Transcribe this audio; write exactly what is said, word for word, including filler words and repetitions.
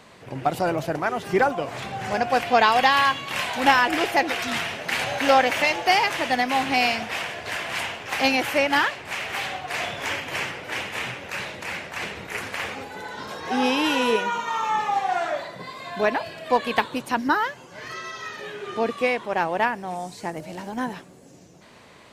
Comparsa de los hermanos Giraldo. Bueno, pues por ahora unas luces fluorescentes que tenemos en, en escena. Y bueno, poquitas pistas más, porque por ahora no se ha desvelado nada.